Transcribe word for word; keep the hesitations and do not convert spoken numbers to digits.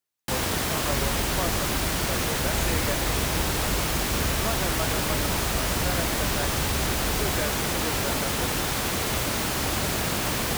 Nagyon-nagyon-nagyon szeretetek, őket, őket